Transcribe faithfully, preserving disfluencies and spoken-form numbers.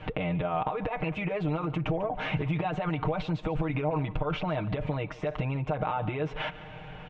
And uh, I'll be back in a few days with another tutorial. If you guys have any questions, feel free to get a hold of me personally. I'm definitely accepting any type of ideas.